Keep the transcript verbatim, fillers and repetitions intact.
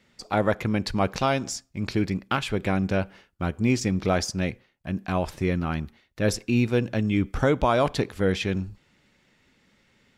I recommend to my clients, including ashwagandha, magnesium glycinate, and L-theanine. There's even a new probiotic version.